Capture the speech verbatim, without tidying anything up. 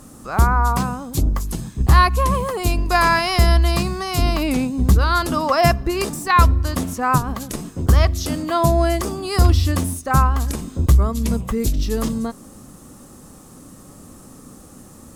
Wow. I can't think by any means. Underwear peeks out the top. Let you know when you should stop from the picture.